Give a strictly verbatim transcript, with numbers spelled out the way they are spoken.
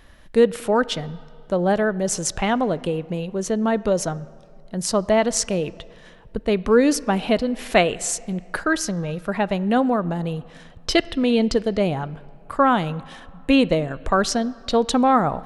Good fortune, the letter Missus Pamela gave me was in my bosom, and so that escaped, but they bruised my head and face, and cursing me for having no more money, tipped me into the dam, crying, "Be there, parson, till tomorrow."